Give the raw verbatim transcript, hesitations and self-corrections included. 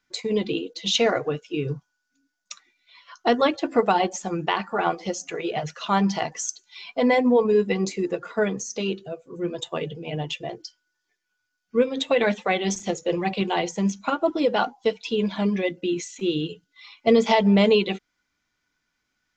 opportunity to share it with you. I'd like to provide some background history as context, and then we'll move into the current state of rheumatoid management. Rheumatoid arthritis has been recognized since probably about fifteen hundred B C and has had many different